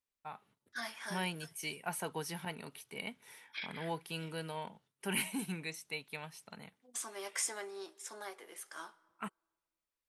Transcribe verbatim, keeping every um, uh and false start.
あ、はいはい。毎日朝ごじはんに起きて、あの、ウォーキングのトレーニングしていきましたね。その屋久島に備えてですか？